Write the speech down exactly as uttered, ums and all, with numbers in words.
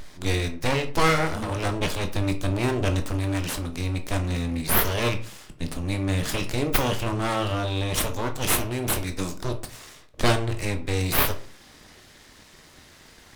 דלטה, העולם בהחלט מתעניין בנתונים האלה שמגיעים מכאן מישראל, נתונים חלקיים צריך לומר על שבועות ראשונים של הידבקות כאן בישראל.